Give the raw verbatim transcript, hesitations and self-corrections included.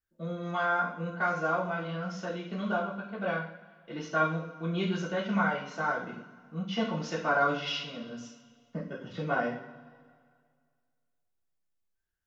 uma um casal, uma aliança ali que não dava para quebrar. Eles estavam unidos até demais, sabe? Não tinha como separar os destinos. Até demais.